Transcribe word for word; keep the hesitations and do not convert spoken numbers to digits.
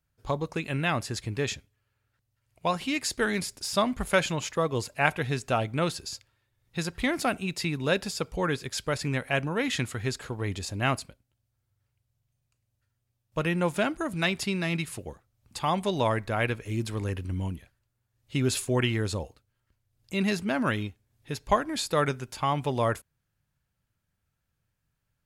publicly announce his condition. While he experienced some professional struggles after his diagnosis, his appearance on E T led to supporters expressing their admiration for his courageous announcement. But in November of nineteen ninety-four, Tom Villard died of AIDS-related pneumonia. He was forty years old. In his memory, his partner started the Tom Villard